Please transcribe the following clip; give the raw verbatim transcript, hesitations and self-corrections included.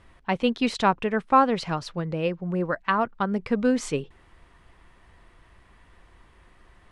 I think you stopped at her father's house one day when we were out on the Kabousie.